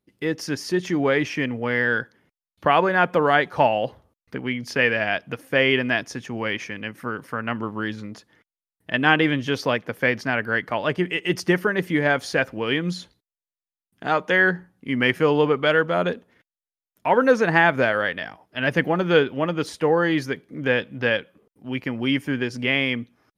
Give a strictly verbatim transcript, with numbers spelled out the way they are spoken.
it's a situation where probably not the right call, that we can say that, the fade in that situation, and for, for a number of reasons. And not even just like the fade's not a great call. Like it, it's different if you have Seth Williams out there. You may feel a little bit better about it. Auburn doesn't have that right now. And I think one of the one of the stories that that that we can weave through this game